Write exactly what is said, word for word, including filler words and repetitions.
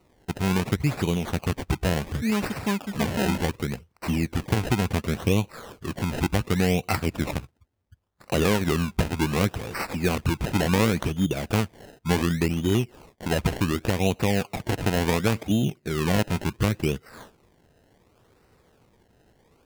C'est ton entreprise qui renonce à quoi? Tu peux pas en fait. Non, ce serait inconfortable. Exactement. Tu es coincé dans ton confort et tu ne sais pas comment arrêter ça. Alors il y a une part de moi qui a suivi un peu pris la main et qui a dit, bah attends, moi j'ai une bonne idée, tu vas passer de quarante ans à quatre-vingts ans d'un coup, et là t'inquiète pas que